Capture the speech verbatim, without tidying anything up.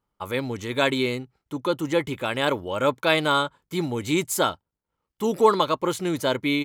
हांवें म्हजे गाडयेन तुका तुज्या ठिकाण्यार व्हरप काय ना ती म्हजी इत्सा. तूं कोण म्हाका प्रस्न विचारपी?